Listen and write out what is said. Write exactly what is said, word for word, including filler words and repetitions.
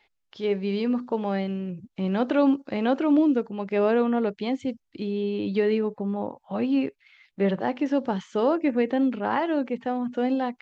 que vivimos como en, en otro, en otro mundo, como que ahora uno lo piensa y, y yo digo como, oye, ¿verdad que eso pasó? Que fue tan raro, que estábamos todos en la